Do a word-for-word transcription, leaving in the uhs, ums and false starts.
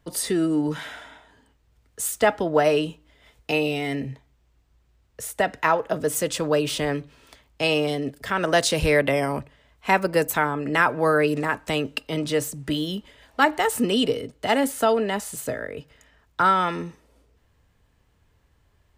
to step away and step out of a situation and kind of let your hair down, have a good time, not worry, not think, and just be. Like, that's needed. That is so necessary. Um,